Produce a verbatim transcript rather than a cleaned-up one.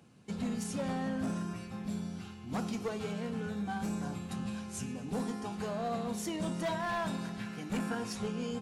Du ciel, moi qui voyais le mal partout, si l'amour est encore sur terre, rien n'efface les